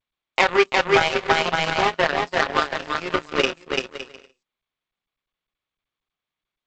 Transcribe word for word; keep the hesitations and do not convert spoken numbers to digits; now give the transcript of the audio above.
Every every my my my feathers are working beautifully.